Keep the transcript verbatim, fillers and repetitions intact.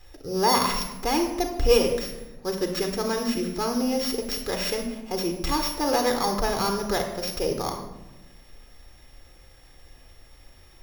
Laugh, thank the pigs, was the gentleman's euphonious expression as he tossed the letter open on the breakfast table.